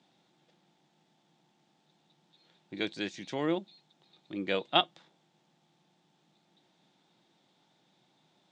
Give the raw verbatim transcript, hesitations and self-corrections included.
We go to the tutorial, we can go up,